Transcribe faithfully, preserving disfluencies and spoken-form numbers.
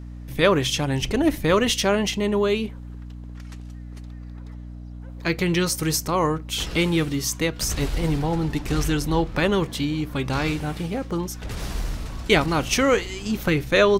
Fail this challenge. Can I fail this challenge in any way? I can just restart any of these steps at any moment because there's no penalty. If I die, nothing happens. Yeah, I'm not sure if I failed